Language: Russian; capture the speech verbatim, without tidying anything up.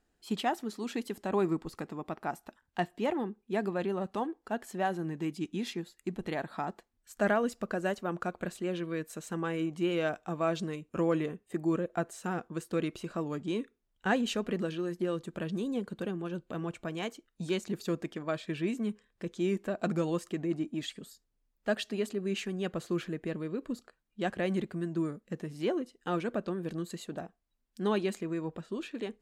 Сейчас вы слушаете второй выпуск этого подкаста, а в первом я говорила о том, как связаны daddy issues и патриархат, старалась показать вам, как прослеживается сама идея о важной роли фигуры отца в истории психологии, а еще предложила сделать упражнение, которое может помочь понять, есть ли все-таки в вашей жизни какие-то отголоски daddy issues. Так что если вы еще не послушали первый выпуск, я крайне рекомендую это сделать, а уже потом вернуться сюда. Ну а если вы его послушали,